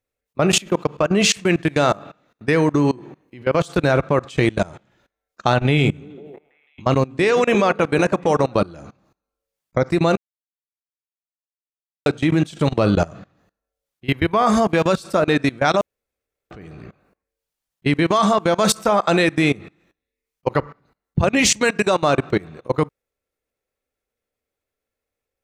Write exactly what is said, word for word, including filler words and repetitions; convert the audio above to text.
మనిషికి ఒక పనిష్మెంట్గా దేవుడు ఈ వ్యవస్థను ఏర్పాటు చేయలే. కానీ మనం దేవుని మాట వినకపోవడం వల్ల, ప్రతి మనిషి జీవించడం వల్ల ఈ వివాహ వ్యవస్థ అనేది వేలపోయింది. ఈ వివాహ వ్యవస్థ అనేది ఒక పనిష్మెంట్గా మారిపోయింది. ఒక